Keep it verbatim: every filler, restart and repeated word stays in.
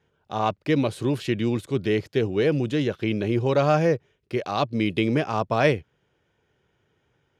آپ کے مصروف شیڈولز کو دیکھتے ہوئے مجھے یقین نہیں ہو رہا ہے کہ آپ میٹنگ میں آ پائے۔